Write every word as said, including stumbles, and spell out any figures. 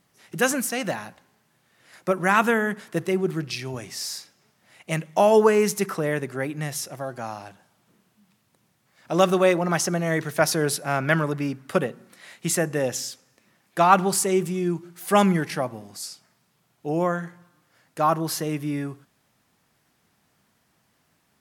It doesn't say that, but rather that they would rejoice and always declare the greatness of our God. I love the way one of my seminary professors uh, memorably put it. He said this: God will save you from your troubles, or God will save you